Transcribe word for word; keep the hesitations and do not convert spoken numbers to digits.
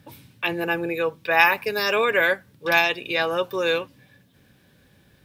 and then I'm going to go back in that order, red, yellow, blue,